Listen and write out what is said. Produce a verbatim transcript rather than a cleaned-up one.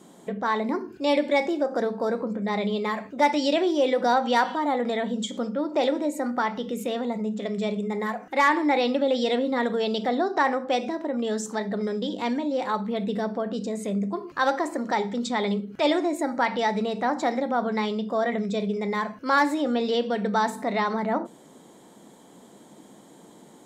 పాలన నేడు ప్రతి ఒక్కరూ కోరుకుంటున్నారని అన్నారు. గత ఇరవై ఏళ్లుగా వ్యాపారాలు నిర్వహించుకుంటూ తెలుగుదేశం పార్టీకి సేవలు అందించడం జరిగిందన్నారు. రానున్న రెండు వేల ఇరవై నాలుగు ఎన్నికల్లో తాను పెద్దాపురం నియోజకవర్గం నుండి ఎమ్మెల్యే అభ్యర్థిగా పోటీ చేసేందుకు అవకాశం కల్పించాలని తెలుగుదేశం పార్టీ అధినేత చంద్రబాబు నాయుడిని కోరడం జరిగిందన్నారు. మాజీ ఎమ్మెల్యే బొడ్డు భాస్కర్ రామారావు